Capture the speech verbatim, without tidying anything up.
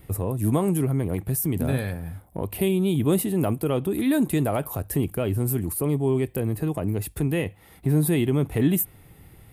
그래서 유망주를 한 명 영입했습니다. 네. 어, 케인이 이번 시즌 남더라도 일 년 뒤에 나갈 것 같으니까 이 선수를 육성해보겠다는 태도가 아닌가 싶은데 이 선수의 이름은 벨리스